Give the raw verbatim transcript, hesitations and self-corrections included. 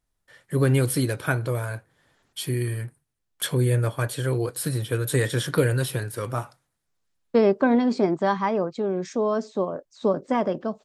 如果你有自己的判断去抽烟的话，其实我自己觉得这也只是个人的选择吧。对个人的一个选择，还有就是说所所在的一个